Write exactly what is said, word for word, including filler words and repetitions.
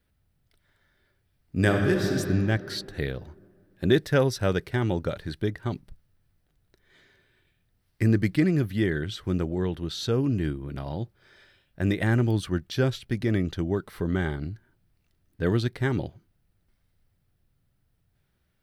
Now this is the next tale, and it tells how the camel got his big hump. In the beginning of years, when the world was so new and all, and the animals were just beginning to work for man, there was a camel.